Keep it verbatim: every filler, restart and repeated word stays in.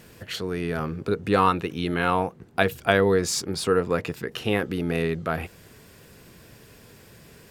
Actually, um, but beyond the email, I, I always am sort of like, if it can't be made by